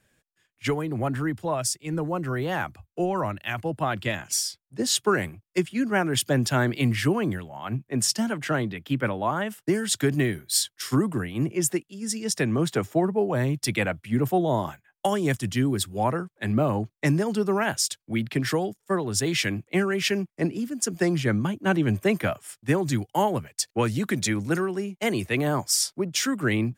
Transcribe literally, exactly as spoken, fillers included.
Join Wondery Plus in the Wondery app or on Apple Podcasts. This spring, if you'd rather spend time enjoying your lawn instead of trying to keep it alive, there's good news. TruGreen is the easiest and most affordable way to get a beautiful lawn. All you have to do is water and mow, and they'll do the rest. Weed control, fertilization, aeration, and even some things you might not even think of. They'll do all of it, while you can do literally anything else. With TruGreen,